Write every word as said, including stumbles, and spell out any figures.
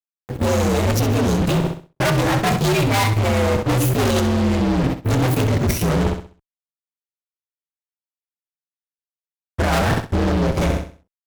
Recentemente, proprio a partire da eh, queste, queste traduzioni. Prova, numero tre.